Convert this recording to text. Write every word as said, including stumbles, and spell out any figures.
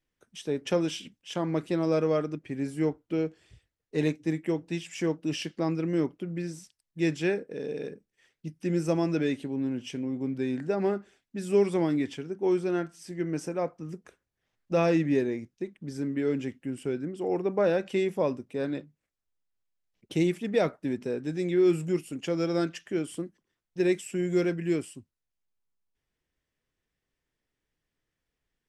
İşte çalışan makineler vardı, priz yoktu, elektrik yoktu, hiçbir şey yoktu, ışıklandırma yoktu. Biz gece e, gittiğimiz zaman da belki bunun için uygun değildi ama biz zor zaman geçirdik. O yüzden ertesi gün mesela atladık. Daha iyi bir yere gittik. Bizim bir önceki gün söylediğimiz. Orada bayağı keyif aldık. Yani keyifli bir aktivite. Dediğin gibi özgürsün. Çadırdan çıkıyorsun. Direkt suyu görebiliyorsun.